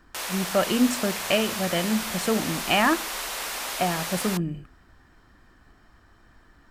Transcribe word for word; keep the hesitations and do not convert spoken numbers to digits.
Vi får indtryk af, hvordan personen er. Er personen